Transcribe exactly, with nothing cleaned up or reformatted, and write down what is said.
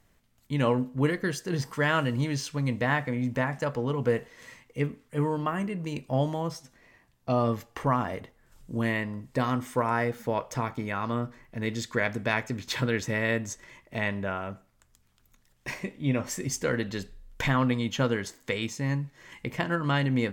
you know, Whitaker stood his ground and he was swinging back. I mean, he backed up a little bit. It it reminded me almost of Pride when Don Frye fought Takayama and they just grabbed the backs of each other's heads and, uh, you know, they started just pounding each other's face in. It kind of reminded me of